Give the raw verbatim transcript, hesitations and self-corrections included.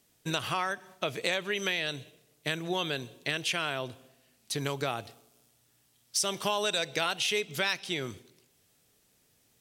in the heart of every man and woman and child to know God. Some call it a God-shaped vacuum.